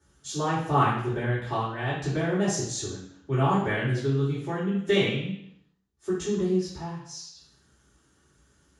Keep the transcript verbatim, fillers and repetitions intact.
Shall I find the Baron Conrad, to bear a message to him, when our Baron has been looking for him in vain for two days past?"